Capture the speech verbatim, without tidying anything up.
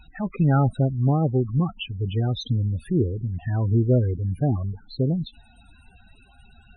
How King Arthur marvelled much of the jousting in the field, and how he rode and found Sir Launcelot.